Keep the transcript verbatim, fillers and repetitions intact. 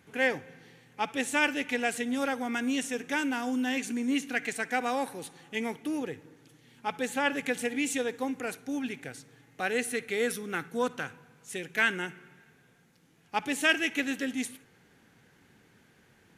creo. A pesar de que la señora Guamaní es cercana a una ex ministra que sacaba ojos en octubre, a pesar de que el servicio de compras públicas parece que es una cuota cercana, a pesar de que desde el distrito